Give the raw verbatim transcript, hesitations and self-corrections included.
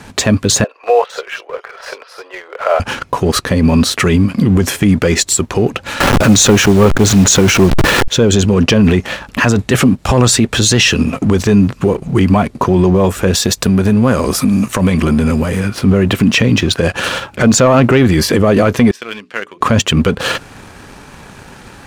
ten percent more social workers since the new uh, course came on stream with fee-based support, and social workers and social services more generally has a different policy position within what we might call the welfare system within Wales and from England in a way. There's some very different changes there. And so I agree with you, Steve. I, I think it's still an empirical question, but